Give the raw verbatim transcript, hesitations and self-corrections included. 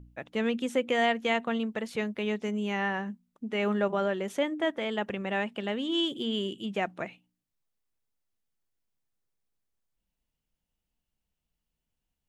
Yo me quise quedar ya con la impresión que yo tenía de un lobo adolescente de la primera vez que la vi y, y ya pues.